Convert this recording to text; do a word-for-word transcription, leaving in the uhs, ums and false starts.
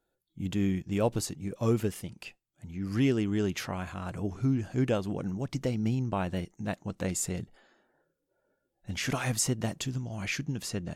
you do the opposite. You overthink and you really, really try hard. Oh, who who does what? And what did they mean by that, that what they said? And should I have said that to them? Or I shouldn't have said that.